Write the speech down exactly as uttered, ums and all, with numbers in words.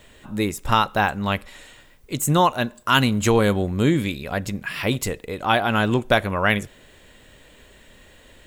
this, part that, and like, it's not an unenjoyable movie. I didn't hate it. It I and I look back at my ratings.